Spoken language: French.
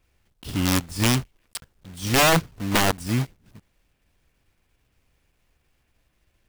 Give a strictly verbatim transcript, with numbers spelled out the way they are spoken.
qui dit « Dieu m'a dit ».